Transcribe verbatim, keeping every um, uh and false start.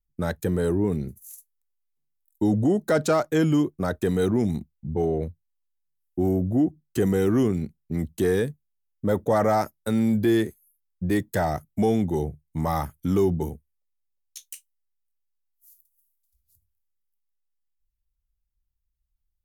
na Cameroon. Ugwu kacha elu na Cameroon bụ ugwu Cameroon nke mekwara ndị dịka Mongo ma Lobo.